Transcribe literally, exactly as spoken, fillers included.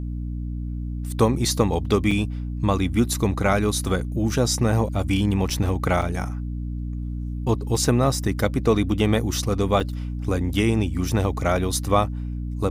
V tom istom období mali v Judskom kráľovstve úžasného a výnimočného kráľa. Od osemnástej kapitoly budeme už sledovať len dejiny Južného kráľovstva,